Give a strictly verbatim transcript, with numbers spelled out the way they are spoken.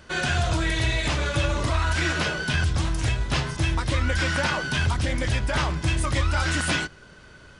I came to get down, I came to get down, so get out your seat.